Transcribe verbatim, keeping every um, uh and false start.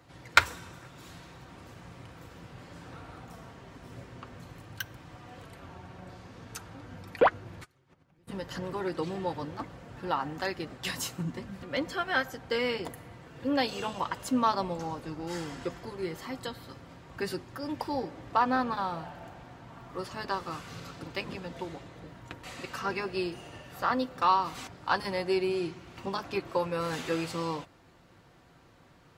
요즘에 단 거를 너무 먹었나? 별로 안 달게 느껴지는데? 맨 처음에 왔을 때 맨날 이런 거 아침마다 먹어가지고 옆구리에 살쪘어. 그래서 끊고 바나나로 살다가 가끔 땡기면 또 먹고. 근데 가격이 싸니까 아는 애들이 돈 아낄 거면 여기서